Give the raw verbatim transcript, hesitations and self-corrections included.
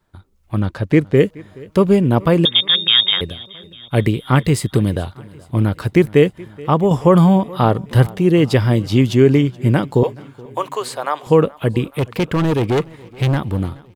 ᱚᱱᱟ ᱠᱷᱟᱹᱛᱤᱨ ᱛᱮ ᱛᱚᱵᱮ ᱱᱟᱯᱟᱭ ᱞᱮᱠᱟ ᱟᱹᱰᱤ ᱟᱸᱴᱮ ᱥᱤᱛᱩᱝ ᱮᱫᱟ᱾ ᱚᱱᱟ ᱠᱷᱟᱹᱛᱤᱨ ᱛᱮ ᱟᱵᱚ ᱦᱚᱲ ᱦᱚᱸ ᱟᱨ ᱫᱷᱟᱹᱨᱛᱤ ᱨᱮ ᱡᱟᱦᱟᱸᱭ ᱡᱤᱵᱽᱼᱡᱤᱭᱟᱹᱞᱤ ᱦᱮᱱᱟᱜ ᱠᱚ, ᱩᱱᱠᱩ ᱥᱟᱱᱟᱢ ᱦᱚᱲ ᱟᱹᱰᱤ ᱮᱴᱠᱮᱴᱚᱬᱮ ᱨᱮᱜᱮ ᱦᱮᱱᱟᱜ ᱵᱚᱱᱟ᱾